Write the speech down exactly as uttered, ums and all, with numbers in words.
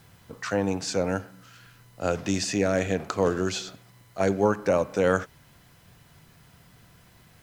Training Center, uh, D C I headquarters. I worked out there.